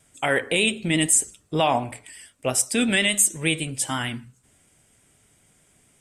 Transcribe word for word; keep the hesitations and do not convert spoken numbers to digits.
are eight minutes long, plus two minutes reading time.